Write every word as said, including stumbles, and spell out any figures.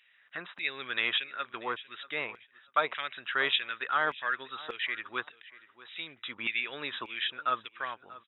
hence the elimination of the worthless gang by concentration of the iron particles associated with it seemed to be the only solution of the problem.